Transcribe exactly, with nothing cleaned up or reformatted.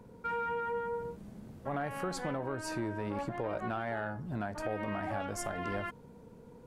When I first went over to the people at N I A R and I told them I had this idea,